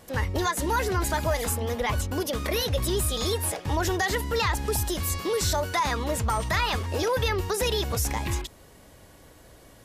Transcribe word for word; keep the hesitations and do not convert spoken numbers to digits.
Невозможно нам спокойно с ним играть. Будем прыгать и веселиться. Можем даже в пляс пуститься. Мы шалтаем, мы сболтаем, любим пузыри пускать.